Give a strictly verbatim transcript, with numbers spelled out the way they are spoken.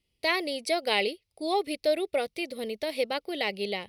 ତା ନିଜ ଗାଳି କୂଅ ଭିତରୁ ପ୍ରତିଧ୍ୱନିତ ହେବାକୁ ଲାଗିଲା ।